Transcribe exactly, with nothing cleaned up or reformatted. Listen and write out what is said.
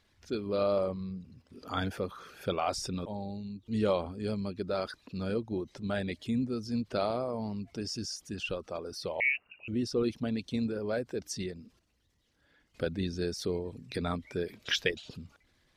war einfach verlassen. Und ja, ich habe mir gedacht, naja gut, meine Kinder sind da und das ist, das schaut alles so aus. Wie soll ich meine Kinder weiterziehen bei diesen so genannten Städten?